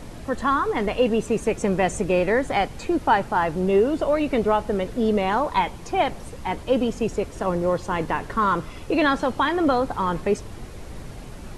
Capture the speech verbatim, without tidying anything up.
For Tom and the A B C six investigators at two five five news, or you can drop them an email at tips at A B C six on your side dot com. You can also find them both on Facebook.